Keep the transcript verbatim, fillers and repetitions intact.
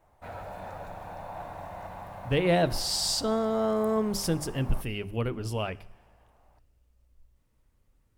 They have some sense of empathy of what it was like.